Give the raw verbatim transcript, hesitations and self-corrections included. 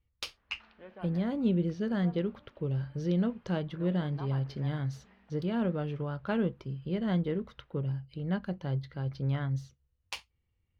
Enyanya ibiri z'erangi erikutukura ziine obutaagi bw'erangi ya kinyaatsi ziri aha rubaju rwa karoti y'erangi erikutukura eine akataagi ka kinyaatsi.